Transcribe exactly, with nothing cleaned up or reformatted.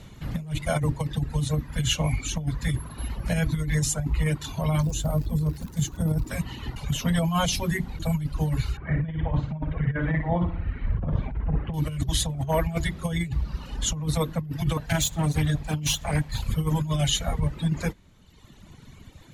nagy károkat okozott, és a Solti erdőrészen két halálos áldozatot is követte. És hogy a második, amikor egy nép azt mondta, hogy elég volt, az október huszonharmadikai sorozat, ami Budapesten az egyetemisták fölvonulásával tüntet.